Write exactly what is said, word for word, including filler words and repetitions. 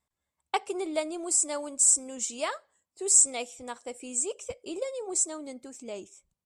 Akken llan imusnawen n tesnujya, tusnakt neɣ tafizikt, i llan imusnawen n tutlayt.